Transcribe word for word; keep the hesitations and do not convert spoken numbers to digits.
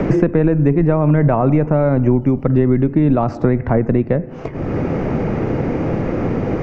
इससे पहले देखिए जब हमने डाल दिया था यूट्यूब पर ये वीडियो की लास्ट तारीख अठाईस तारीख है,